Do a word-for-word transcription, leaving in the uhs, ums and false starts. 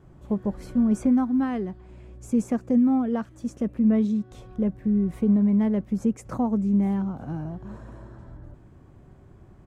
proportions. Et c'est normal. C'est certainement l'artiste la plus magique, la plus phénoménale, la plus extraordinaire. Euh,